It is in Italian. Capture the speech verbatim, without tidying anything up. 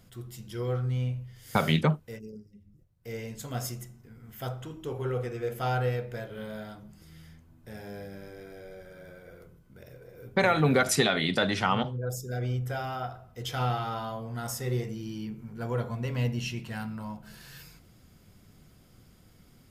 tutti i giorni Capito? e, e, insomma si fa tutto quello che deve fare per, eh, beh, Per per allungarsi la vita, diciamo. allungarsi la vita e c'ha una serie di lavora con dei medici che hanno